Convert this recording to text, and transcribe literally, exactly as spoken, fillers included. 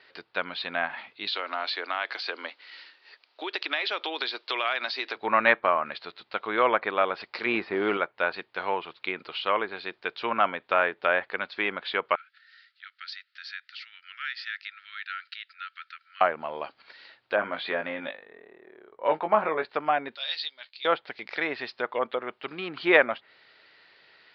tämmöisinä isoina asioina aikaisemmin. Kuitenkin nämä isot uutiset tulee aina siitä, kun on epäonnistuttu, tai kun jollakin lailla se kriisi yllättää sitten housut kintussa. Oli se sitten tsunami tai, tai ehkä nyt viimeksi jopa, jopa sitten se, että suomalaisiakin voidaan kidnapata maailmalla. Tämmöisiä, niin onko mahdollista mainita esimerkki jostakin kriisistä, joka on torjuttu niin hienosti,